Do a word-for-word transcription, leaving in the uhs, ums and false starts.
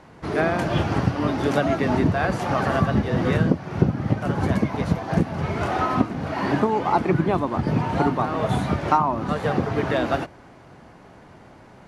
Kita menunjukkan identitas, melaksanakan yel-yel terjadi gesekan. Itu atributnya apa Pak? Berupa kaos. Kaos. Kaos yang berbeda kan.